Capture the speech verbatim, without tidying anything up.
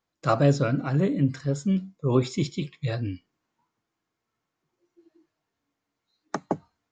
Dabei sollen alle Interessen berücksichtigt werden.